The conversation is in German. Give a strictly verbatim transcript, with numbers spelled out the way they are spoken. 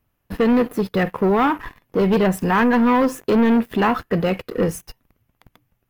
befindet sich der Chor, der wie das Langhaus innen flach gedeckt ist.